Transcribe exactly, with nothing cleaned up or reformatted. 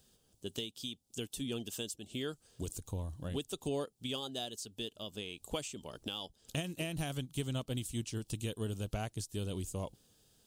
that they keep their two young defensemen here. With the core, right. With the core. Beyond that, it's a bit of a question mark. Now, And and haven't given up any future to get rid of the Backes deal that we thought